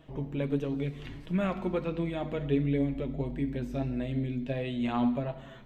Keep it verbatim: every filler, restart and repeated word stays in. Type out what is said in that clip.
To play पे जाओगे तो मैं आपको बता दूं यहाँ पर ड्रीम इलेवन पर कोई भी पैसा नहीं मिलता है। यहाँ पर